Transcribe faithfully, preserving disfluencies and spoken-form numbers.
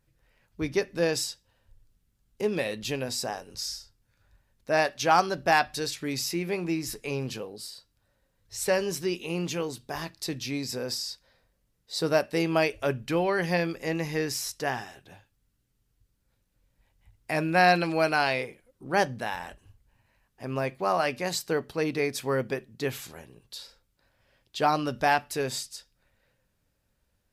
we get this image, in a sense, that John the Baptist, receiving these angels, sends the angels back to Jesus so that they might adore him in his stead. And then when I read that, I'm like, well, I guess their play dates were a bit different. John the Baptist